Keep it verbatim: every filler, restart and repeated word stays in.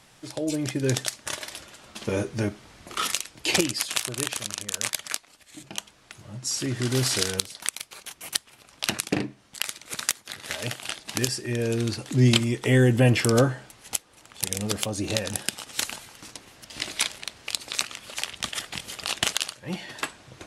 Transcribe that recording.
Just holding to the the the case tradition here. Let's see who this is. Okay, this is the Air Adventurer. So you got another fuzzy head. Okay,